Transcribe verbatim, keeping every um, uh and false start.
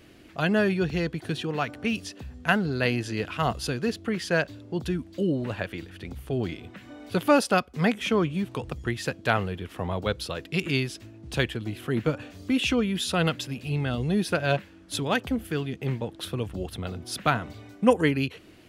I know you're here because you're like Pete and lazy at heart, so this preset will do all the heavy lifting for you. So first up, make sure you've got the preset downloaded from our website. It is totally free, but be sure you sign up to the email newsletter so I can fill your inbox full of watermelon spam. Not really,